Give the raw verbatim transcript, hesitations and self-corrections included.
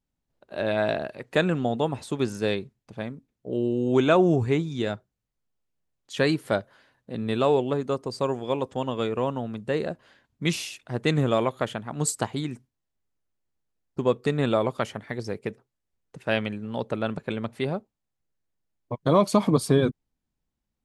آه كان الموضوع محسوب ازاي، انت فاهم؟ ولو هي شايفة ان لا والله ده تصرف غلط وانا غيرانة ومتضايقة، مش هتنهي العلاقة عشان حاجة. مستحيل تبقى بتنهي العلاقة عشان حاجة زي كده. انت فاهم النقطة اللي انا بكلمك فيها؟ كلامك صح، بس هي